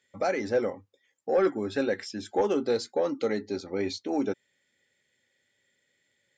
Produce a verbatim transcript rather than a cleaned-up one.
päriselu, olgu selleks siis kodudes, kontorites või stuudios.